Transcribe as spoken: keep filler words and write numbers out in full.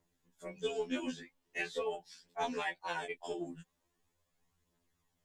from doing music. And so I'm like, all right, cool.